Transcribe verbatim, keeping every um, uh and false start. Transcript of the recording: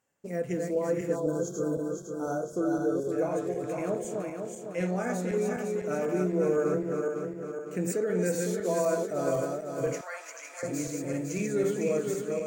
at his life as minister uh, through the gospel accounts. And last week uh, we were considering this thought of betraying Jesus, and Jesus was